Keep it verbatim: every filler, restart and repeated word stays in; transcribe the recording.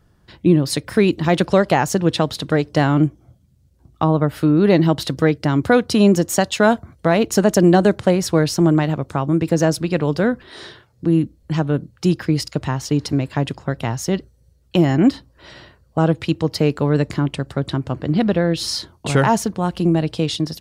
you know, secrete hydrochloric acid, which helps to break down all of our food and helps to break down proteins, et cetera, right? So that's another place where someone might have a problem, because as we get older, we have a decreased capacity to make hydrochloric acid. And a lot of people take over-the-counter proton pump inhibitors or sure. acid-blocking medications. It's